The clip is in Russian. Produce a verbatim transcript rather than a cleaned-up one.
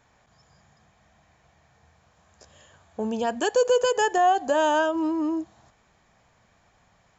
у меня да да да да да да